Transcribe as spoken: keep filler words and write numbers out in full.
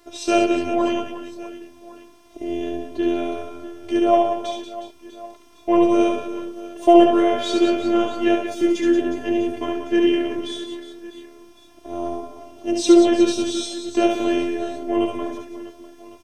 setting wing and uh, get out one of the photographs that I've not yet featured in any of my videos. Uh, and certainly this is definitely one of my